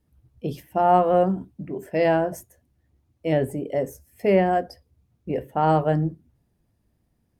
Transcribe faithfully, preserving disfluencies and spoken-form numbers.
Ich fahre, du fährst, er sie es fährt, wir fahren.